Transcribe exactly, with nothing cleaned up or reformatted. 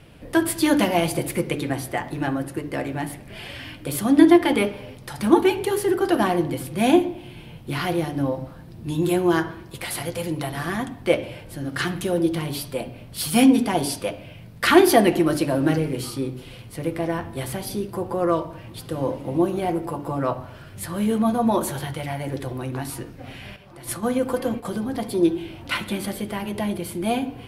と土を耕して作ってきました。今も作っております。でそんな中でとても勉強することがあるんですね。やはりあの人間は生かされてるんだなって、その環境に対して自然に対して感謝の気持ちが生まれるし、それから優しい心、人を思いやる心、そういうものも育てられると思います。そういうことを子どもたちに体験させてあげたいですね。